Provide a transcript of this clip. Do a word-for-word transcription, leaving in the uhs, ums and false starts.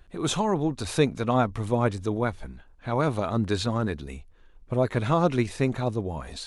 It was horrible to think that I had provided the weapon, however undesignedly, but I could hardly think otherwise.